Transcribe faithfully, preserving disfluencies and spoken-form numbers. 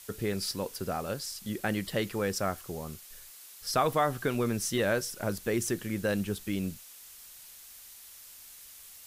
European slot to Dallas, you, and you take away a South Africa one. South African women's C S has basically then just been